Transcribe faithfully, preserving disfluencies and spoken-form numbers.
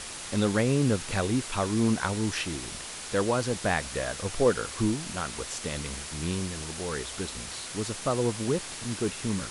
In the reign of Caliph Harun al-Rashid, there was at Baghdad a porter who, notwithstanding his mean and laborious business, was a fellow of wit and good humor.